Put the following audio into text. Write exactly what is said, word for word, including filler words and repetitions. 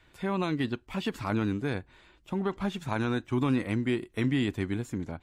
태어난 게 이제 팔십사 년인데 천구백팔십사 년에 조던이 엔비에이, 엔비에이에 데뷔를 했습니다.